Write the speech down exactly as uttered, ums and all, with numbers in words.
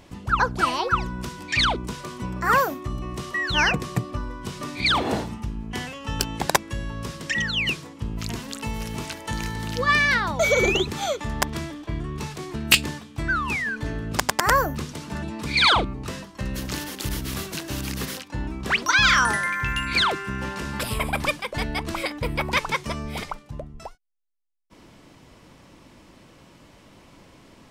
Okay. Oh. Huh? Wow! Oh. Wow!